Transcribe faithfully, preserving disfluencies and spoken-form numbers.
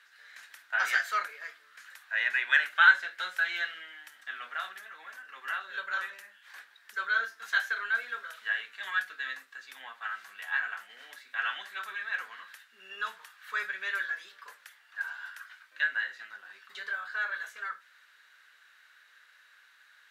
O sea, sorry, ahí. Ahí en buena infancia, entonces ahí en, en Los Bravos primero, ¿cómo era? Los Bravos. Los Bravos. Los Bravos, o sea, Cerro Navia y Los Bravos. Ya, ¿y en qué momento te metiste así como a farandulear, a la música? ¿A la música fue primero, ¿no? No, fue primero en la disco. Ah, ¿qué andas haciendo en la disco? Yo trabajaba en relación